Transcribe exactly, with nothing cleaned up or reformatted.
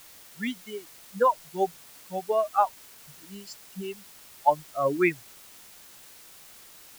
We did not go gobble up this team on a whim.